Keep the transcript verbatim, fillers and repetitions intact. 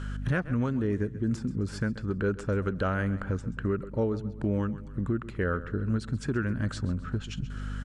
It happened one day that Vincent was sent to the bedside of a dying peasant who had always borne a good character and was considered an excellent Christian.